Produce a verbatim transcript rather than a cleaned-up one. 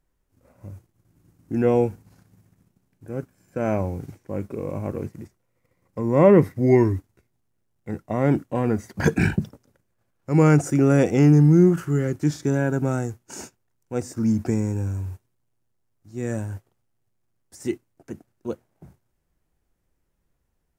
You know, that sounds like, uh, how do I say this? A lot of work. And I'm honest. I'm honestly like in the mood where I just got out of my, my sleep and, um, yeah. But, what?